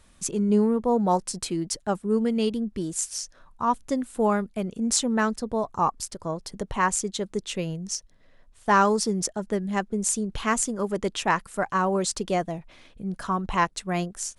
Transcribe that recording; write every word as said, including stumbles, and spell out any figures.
innumerable multitudes of ruminating beasts often form an insurmountable obstacle to the passage of the trains. Thousands of them have been seen passing over the track for hours together in compact ranks,